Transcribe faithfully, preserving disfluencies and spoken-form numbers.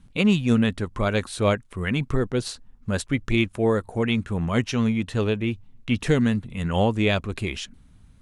Any unit of product sought for any purpose must be paid for according to a marginal utility determined in all the application.